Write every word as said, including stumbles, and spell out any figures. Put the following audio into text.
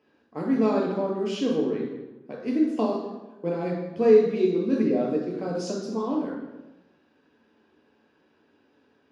I relied upon your chivalry. I even thought, when I played being Olivia, that you had a sense of honor.